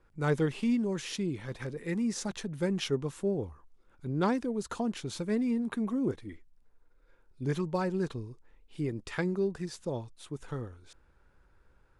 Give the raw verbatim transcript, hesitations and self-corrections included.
Neither he nor she had had any such adventure before, and neither was conscious of any incongruity. Little by little he entangled his thoughts with hers.